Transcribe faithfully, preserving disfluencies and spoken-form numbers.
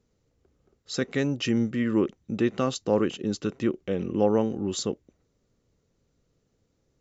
Second Chin Bee Road Data Storage Institute and Lorong Rusuk